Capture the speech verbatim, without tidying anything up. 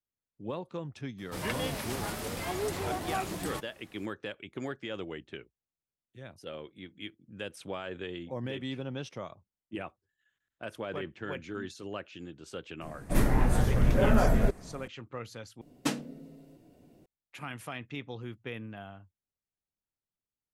Welcome to your home. Uh, yeah, sure. That it can work. That it can work the other way too. Yeah. So you, you that's why they, or maybe they, even a mistrial. Yeah, that's why what, they've turned what, jury selection into such an art. Selection process. Try and find people who've been uh,